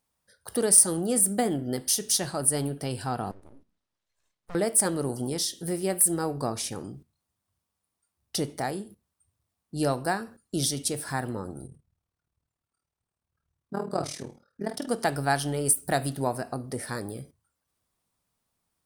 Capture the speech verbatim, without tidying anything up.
które są niezbędne przy przechodzeniu tej choroby. Polecam również wywiad z Małgosią. Czytaj Yoga i życie w harmonii. Małgosiu, dlaczego tak ważne jest prawidłowe oddychanie?